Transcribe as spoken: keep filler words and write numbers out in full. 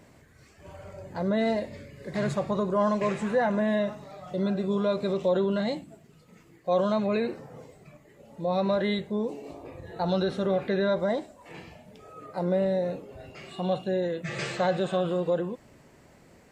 आम एठारे शपथ ग्रहण करुँ जे आम एमती भूल आ केबे करूँ ना। कोरोना भली महामारी को आम देश हटे देवाई आम समस्ते साहाय्य सहयोग करूँ।